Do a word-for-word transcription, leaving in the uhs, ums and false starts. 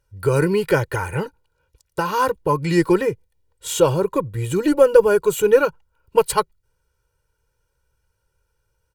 गर्मीका कारण तार पग्लिएकोले सहरको बिजुली बन्द भएको सुनेर म छक्